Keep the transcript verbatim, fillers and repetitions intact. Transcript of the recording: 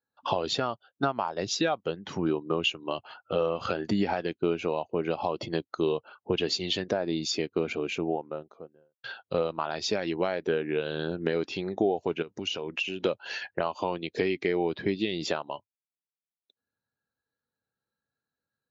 好像那马来西亚本土有没有什么呃很厉害的歌手啊，或者好听的歌，或者新生代的一些歌手是我们可能呃马来西亚以外的人没有听过或者不熟知的，然后你可以给我推荐一下吗？